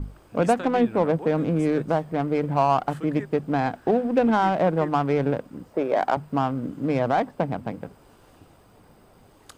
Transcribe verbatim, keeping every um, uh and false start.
Och där kan man ju fråga sig om E U verkligen vill ha att det är viktigt med orden här eller om man vill se att man mer verkstad helt enkelt.